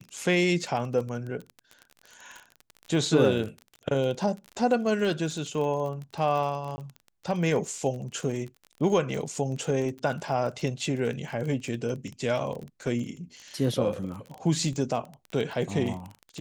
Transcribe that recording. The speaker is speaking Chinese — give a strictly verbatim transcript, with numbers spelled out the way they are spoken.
非常的闷热，就对，是呃，它它的闷热就是说它它没有风吹。如果你有风吹，但它天气热，你还会觉得比较可以，接受呃，是吗？呼吸得到，对，还可以哦，